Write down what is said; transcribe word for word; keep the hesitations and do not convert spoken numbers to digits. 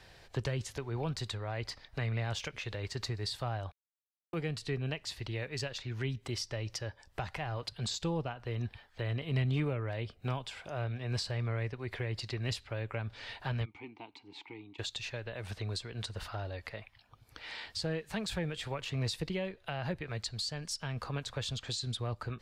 the data that we wanted to write, namely our structure data, to this file. What we're going to do in the next video is actually read this data back out and store that in, then in a new array, not um, in the same array that we created in this program, and then print that to the screen just to show that everything was written to the file okay. So thanks very much for watching this video. I uh, hope it made some sense, and comments, questions, criticisms welcome.